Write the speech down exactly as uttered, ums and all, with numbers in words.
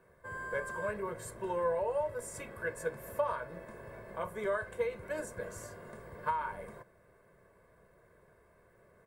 that's going to explore all the secrets and fun of the arcade business. Hi.